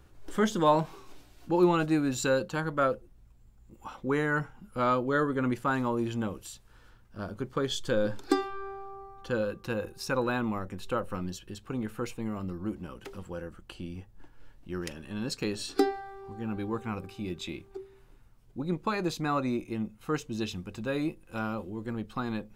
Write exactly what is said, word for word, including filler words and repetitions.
First of all, what we want to do is uh, talk about where uh, where we're going to be finding all these notes. Uh, a good place to to to set a landmark and start from is, is putting your first finger on the root note of whatever key you're in. And in this case, we're going to be working out of the key of G. We can play this melody in first position, but today uh, we're going to be playing it